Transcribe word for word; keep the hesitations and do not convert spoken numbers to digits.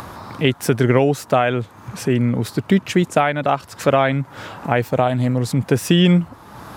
Jetzt der Grossteil sind aus der Deutschschweiz einundachtzig Vereine. Ein Verein haben wir aus dem Tessin